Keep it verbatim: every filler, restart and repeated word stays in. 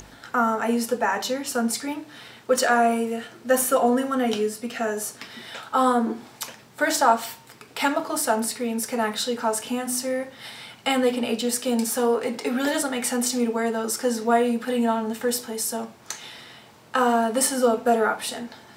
Um, I use the Badger sunscreen, which I, that's the only one I use because, um, first off, chemical sunscreens can actually cause cancer and they can age your skin, so it, it really doesn't make sense to me to wear those because why are you putting it on in the first place? So uh, this is a better option.